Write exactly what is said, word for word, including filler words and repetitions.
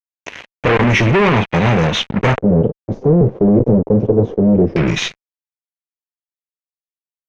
Però la majoria de les vegades, Wagner estava influït en contra del seu millor judici.